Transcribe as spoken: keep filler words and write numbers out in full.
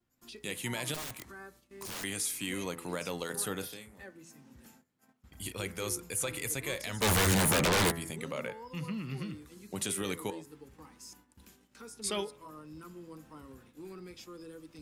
Yeah, can you imagine like glorious few like red alert sort of thing? Every single day. Like those, it's like it's like an Ember version of red alert if you think about it, mm-hmm, mm-hmm. which is really cool. Customers so, are our number one priority. We want to make sure that everything